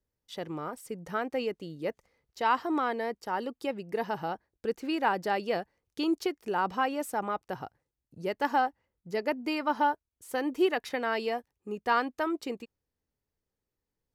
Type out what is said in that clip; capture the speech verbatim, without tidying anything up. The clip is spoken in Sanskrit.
शर्मा सिद्धान्तयति यत् चाहमान चालुक्यविग्रहः पृथ्वीराजाय किञ्चित् लाभाय समाप्तः, यतः जगद्देवः सन्धिरक्षणाय नितान्तं चिन्तितः।